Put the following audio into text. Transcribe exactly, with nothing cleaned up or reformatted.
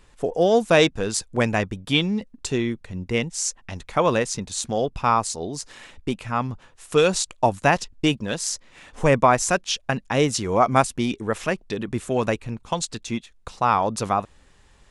For all vapours, when they begin to condense and coalesce into small parcels, become first of that bigness, whereby such an azure must be reflected before they can constitute clouds of other